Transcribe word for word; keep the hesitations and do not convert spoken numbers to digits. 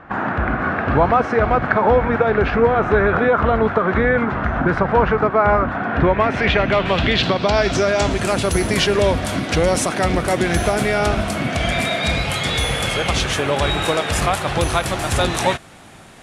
טועמאסי עמד קרוב מדי לשועה, זה הריח לנו תרגיל. בסופו של דבר, טועמאסי שאגב מרגיש בבית, זה היה המגרש הביתי שלו כשהוא היה שחקן מכבי נתניה. זה משהו שלא ראינו כל המשחק, הפועל חיפה מנסה ללחוץ